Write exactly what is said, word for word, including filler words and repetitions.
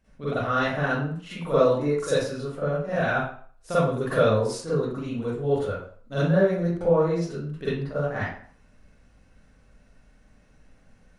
With a high hand she quelled the excesses of her hair, some of the curls still agleam with water, and knowingly poised and pinned her hat.